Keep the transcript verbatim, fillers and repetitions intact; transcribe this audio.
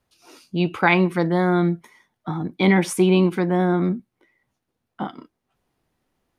you praying for them, um, interceding for them, um,